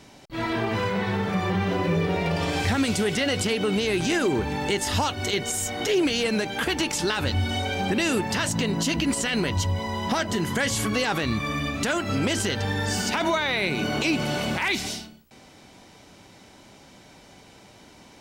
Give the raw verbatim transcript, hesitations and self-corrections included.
Coming to a dinner table near you. It's hot, it's steamy, and the critics love it. The new Tuscan chicken sandwich. Hot and fresh from the oven. Don't miss it. Subway! Eat fresh!